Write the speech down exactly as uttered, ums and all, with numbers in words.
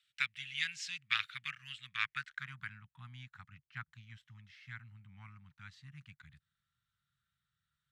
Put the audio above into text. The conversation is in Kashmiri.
تبدیلیان سۭتۍ باخبر روزنہٕ باپتھ کٔرِو بین الاقوامی خبرٕ چکہٕ یُس تُہنٛدِ شیئرن ہُنٛد مۄلہٕ مُتٲثر ہیٚکہِ کٔرِتھ